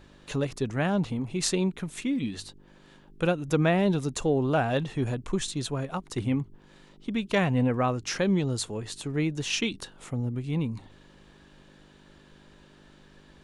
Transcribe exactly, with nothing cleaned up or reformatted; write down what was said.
collected round him, he seemed confused, but at the demand of the tall lad who had pushed his way up to him, he began in a rather tremulous voice to read the sheet from the beginning.